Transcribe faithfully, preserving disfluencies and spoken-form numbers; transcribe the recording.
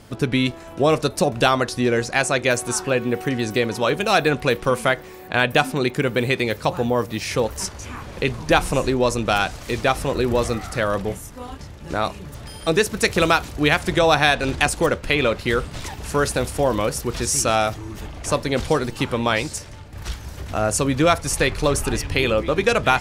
to be one of the top damage dealers, as I guess displayed in the previous game as well. Even though I didn't play perfect, and I definitely could have been hitting a couple more of these shots, it definitely wasn't bad. It definitely wasn't terrible. Now, on this particular map, we have to go ahead and escort a payload here, first and foremost, which is uh, something important to keep in mind. Uh, so we do have to stay close to this payload, but we got a